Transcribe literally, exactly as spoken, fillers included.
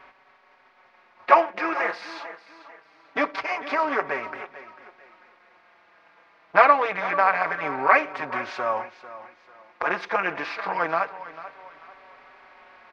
Don't do this. You can't kill your baby. Not only do you not have any right to do so, but it's going to destroy not